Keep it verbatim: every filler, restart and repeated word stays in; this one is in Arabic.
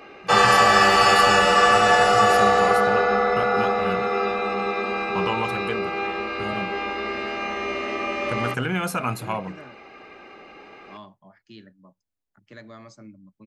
موضوع مضحك جدا. يا رب. طب ما تكلمني مثلا عن صحابك. اه او احكي لك بقى احكي لك بقى مثلا لما